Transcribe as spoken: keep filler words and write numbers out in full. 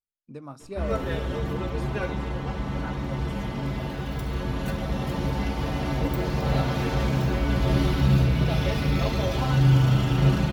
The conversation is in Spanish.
Demasiado.